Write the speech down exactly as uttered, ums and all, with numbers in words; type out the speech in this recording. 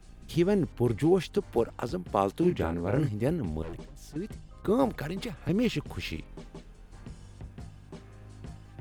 یمن پرجوش تہٕ پرعزم پالتو جانورن ہٕنٛدٮ۪ن مٲلکن سۭتۍ کٲم کرٕنۍ چھےٚ ہمیشہٕ خوشی۔